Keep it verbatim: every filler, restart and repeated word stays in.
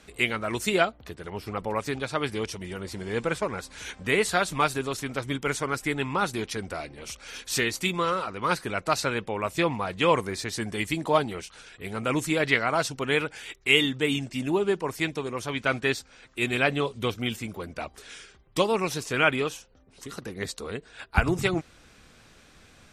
En Andalucía, que tenemos una población, ya sabes, de ocho millones y medio de personas. De esas, más de doscientas mil personas tienen más de ochenta años. Se estima, además, que la tasa de población mayor de sesenta y cinco años en Andalucía llegará a suponer el veintinueve por ciento de los habitantes en el año dos mil cincuenta. Todos los escenarios, fíjate en esto, ¿eh?, anuncian un